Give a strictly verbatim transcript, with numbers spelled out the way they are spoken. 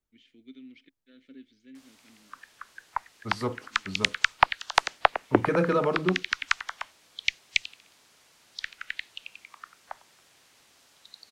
مش في وجود المشكله، الفرق في ازاي احنا نتعامل معاها. بالظبط بالظبط. وكده كده برضو